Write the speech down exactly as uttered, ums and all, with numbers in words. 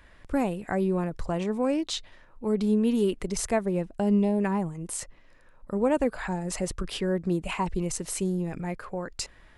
Pray, are you on a pleasure voyage, or do you meditate the discovery of unknown islands? Or what other cause has procured me the happiness of seeing you at my court?